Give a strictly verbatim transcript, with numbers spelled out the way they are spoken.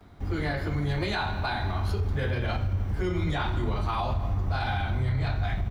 คือไงคือมึงยังไม่อยากแต่งเหรอคือเดี๋ยวเดี๋ยวคือมึงอยากอยู่กับเขาแต่มึงยังไม่อยากแต่ง